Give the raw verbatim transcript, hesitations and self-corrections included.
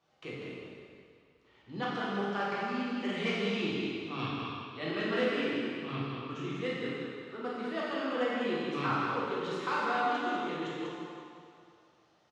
كده نقل المقاتلين الارهابيين يعني ما الملايين مش يفيدهم ثم اتفاق الملايين يتحققوا مش اصحابها مش تركيا مش